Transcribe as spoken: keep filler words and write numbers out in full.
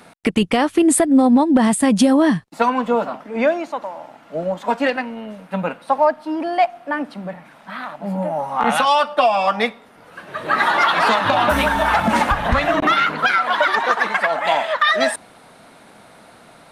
ketika Vincent ngomong bahasa Jawa. Bisa ngomong Jawa tak? Iya iso to. Oh, saka cilik nang Jember. Saka cilik nang Jember. Ah, maksudnya. Iso to, Nik. Iso to, Nik. Main rumah. Iso to.